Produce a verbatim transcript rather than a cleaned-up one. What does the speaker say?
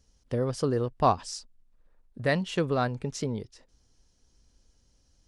There was a little pause. Then Chauvelin continued.